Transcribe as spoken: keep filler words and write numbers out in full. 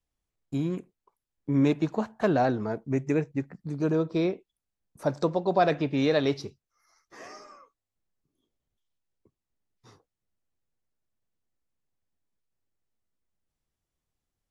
y me picó hasta el alma. Yo, yo, yo creo que faltó poco para que pidiera leche.